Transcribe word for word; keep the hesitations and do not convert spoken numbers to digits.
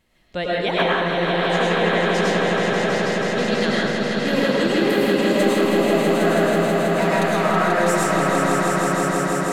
But yeah. yeah.